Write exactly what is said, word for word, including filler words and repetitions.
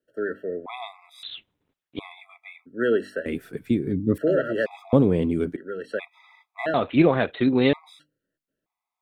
three or four wins, yeah, you would be really safe. If you before if you had one win, you would be really safe. Now, if you don't have two wins,